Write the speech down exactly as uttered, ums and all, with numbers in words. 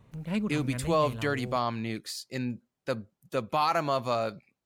It would be twelve dirty bomb nukes in the the bottom of a